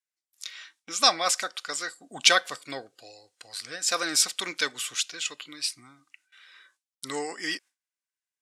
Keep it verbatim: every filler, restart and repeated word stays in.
Не знам, аз както казах, очаквах много по- по-зле. Сега да не са вторните го слушате, защото наистина... Но и